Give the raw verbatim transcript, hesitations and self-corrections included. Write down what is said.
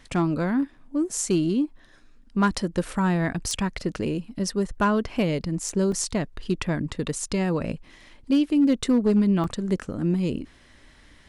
Stronger? We'll see, muttered the friar abstractedly, as with bowed head and slow step he turned to the stairway, leaving the two women not a little amazed.